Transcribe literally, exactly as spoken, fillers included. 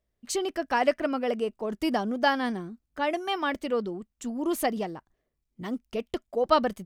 ಶೈಕ್ಷಣಿಕ ಕಾರ್ಯಕ್ರಮಗಳ್ಗೆ ಕೊಡ್ತಿದ್ ಅನುದಾನನ ಕಡ್ಮೆ ಮಾಡ್ತಿರೋದು ಚೂರೂ ಸರಿಯಲ್ಲ, ನಂಗ್ ಕೆಟ್ಟ್ ಕೋಪ ಬರ್ತಿದೆ.